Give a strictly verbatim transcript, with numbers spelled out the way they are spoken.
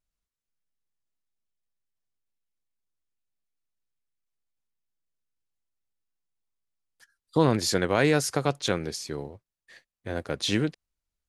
そうなんですよね。バイアスかかっちゃうんですよ。いや、なんか自分、